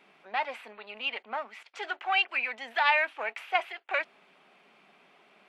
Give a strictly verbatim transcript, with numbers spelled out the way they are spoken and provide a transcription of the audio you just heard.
medicine when you need it most, to the point where your desire for excessive per-